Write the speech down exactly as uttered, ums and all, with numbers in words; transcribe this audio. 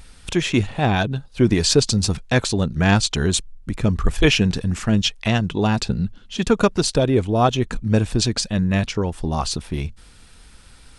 After she had, through the assistance of excellent masters, become proficient in French and Latin, she took up the study of logic, metaphysics, and natural philosophy.